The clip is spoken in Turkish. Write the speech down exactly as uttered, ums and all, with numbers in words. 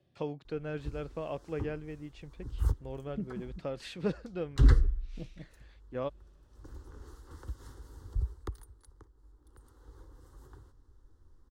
tavuk dönerciler falan akla gelmediği için pek normal böyle bir tartışma dönmesi. Ya